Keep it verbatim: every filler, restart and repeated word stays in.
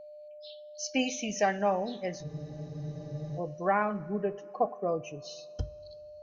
Species are known as or brown-hooded cockroaches.